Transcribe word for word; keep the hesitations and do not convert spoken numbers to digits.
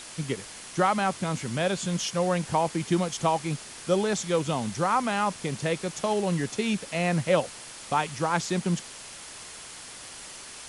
You get it. Dry mouth comes from medicine, snoring, coffee, too much talking. The list goes on. Dry mouth can take a toll on your teeth and health. Fight dry symptoms